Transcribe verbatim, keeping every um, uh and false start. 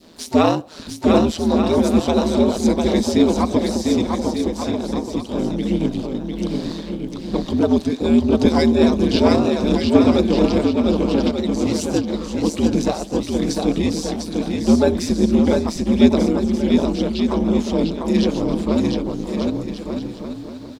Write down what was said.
Está, está, sur l'ambiance, sur l'ambiance, s'intéresser au rapport entre milieu et vie. Donc comme la beauté Rainer déjà, existe autour des arts, autour des artistes, le domaine qui s'est développé, qui s'est développé dans le germain et germanophone.